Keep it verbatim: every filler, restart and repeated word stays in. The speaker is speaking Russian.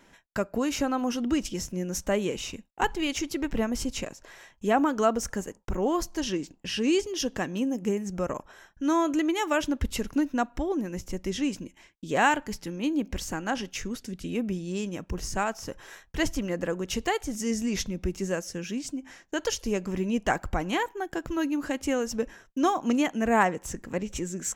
Какой еще она может быть, если не настоящей? Отвечу тебе прямо сейчас. Я могла бы сказать просто жизнь. Жизнь Жакомина Гейнсборо. Но для меня важно подчеркнуть наполненность этой жизни. Яркость, умение персонажа чувствовать ее биение, пульсацию. Прости меня, дорогой читатель, за излишнюю поэтизацию жизни, за то, что я говорю не так понятно, как многим хотелось бы, но мне нравится говорить изысканно.